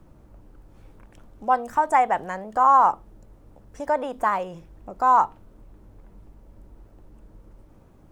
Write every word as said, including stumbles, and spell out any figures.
บอลเข้าใจแบบนั้นก็พี่ก็ดีใจแล้วก็